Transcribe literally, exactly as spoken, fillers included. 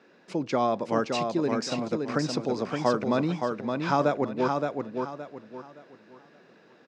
job of articulating some of the principles of hard money, how that would work, how that would work, how that would work.